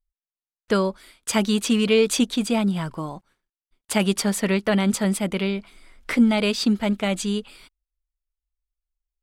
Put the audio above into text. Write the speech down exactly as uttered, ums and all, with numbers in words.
또 자기 지위를 지키지 아니하고 자기 처소를 떠난 전사들을 큰 날의 심판까지